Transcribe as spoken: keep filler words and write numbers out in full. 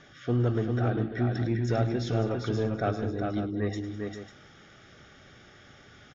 fondamentali più utilizzate sono rappresentate negli innesti.